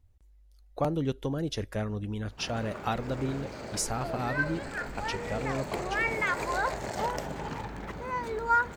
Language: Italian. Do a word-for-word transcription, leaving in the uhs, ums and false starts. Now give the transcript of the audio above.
Quando gli Ottomani cercarono di minacciare Ardabil, i Safavidi accettarono la pace.